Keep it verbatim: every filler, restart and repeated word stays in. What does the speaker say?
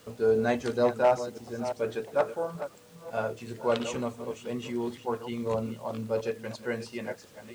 of the Niger Delta Citizens Budget Platform, uh, which is a coalition of, of N G Os working on, on budget transparency and